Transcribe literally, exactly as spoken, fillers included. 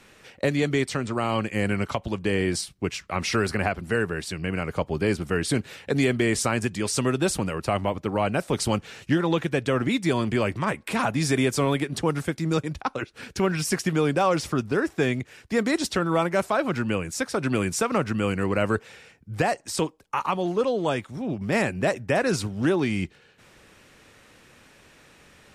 And the N B A turns around, and in a couple of days, which I'm sure is going to happen very, very soon, maybe not a couple of days, but very soon, and the N B A signs a deal similar to this one that we're talking about with the Raw Netflix one. You're going to look at that W W E deal and be like, my God, these idiots are only getting two hundred fifty million dollars, two hundred sixty million dollars for their thing. The N B A just turned around and got five hundred million dollars, six hundred million dollars, seven hundred million dollars or whatever. That So I'm a little like, ooh, man, that that is really...